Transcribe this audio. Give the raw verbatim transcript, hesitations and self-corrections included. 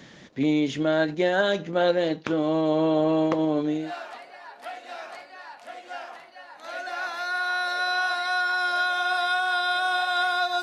پیشمرگک بر تو می